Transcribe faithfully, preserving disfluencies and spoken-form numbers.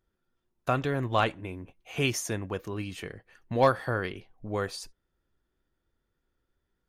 Thunder and lightning, hasten with leisure, more hurry, worse.